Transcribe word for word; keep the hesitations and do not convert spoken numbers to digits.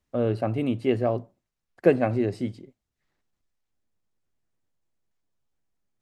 呃，想听你介绍更详细的细节。